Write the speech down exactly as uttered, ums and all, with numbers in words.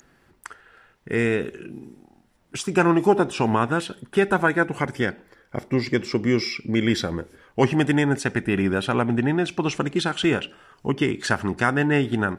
ε, στην κανονικότητα της ομάδας και τα βαριά του χαρτιά, αυτούς για τους οποίους μιλήσαμε. Όχι με την έννοια της επιτηρίδας, αλλά με την έννοια της ποδοσφαιρικής αξίας. Οκ, okay, ξαφνικά δεν έγιναν